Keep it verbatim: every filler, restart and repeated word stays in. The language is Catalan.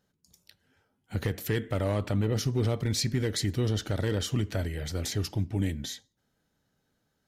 Aquest fet, però, també va suposar el principi d'exitoses carreres solitàries dels seus components.